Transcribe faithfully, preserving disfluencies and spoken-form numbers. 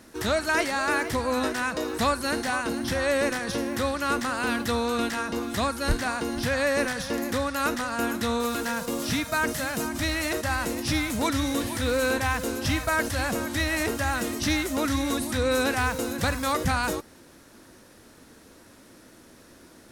Soza yakuna, sozanda şereş, duna marduna, sozanda şereş, duna marduna. Şi barsa vida, şi hulusura, şi barsa vida, şi hulusura, vermioka.